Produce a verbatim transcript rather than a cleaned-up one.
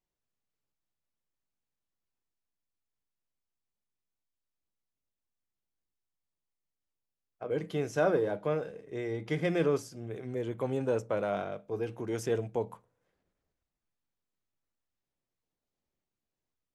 A ver, quién sabe, ¿a cua- eh, ¿qué géneros me, me recomiendas para poder curiosear un poco?